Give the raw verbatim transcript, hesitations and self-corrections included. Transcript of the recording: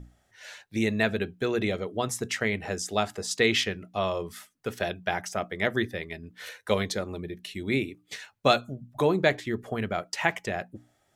the inevitability of it once the train has left the station of the Fed backstopping everything and going to unlimited Q E. But going back to your point about tech debt,